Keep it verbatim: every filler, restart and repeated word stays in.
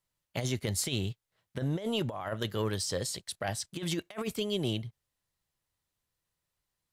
As you can see, the menu bar of the GoToAssist Express gives you everything you need